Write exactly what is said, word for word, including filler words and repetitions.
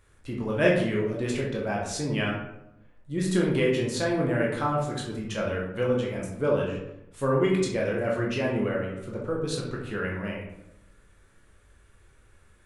People of Egyu, a district of Abyssinia, used to engage in sanguinary conflicts with each other, village against village, for a week together every January for the purpose of procuring rain.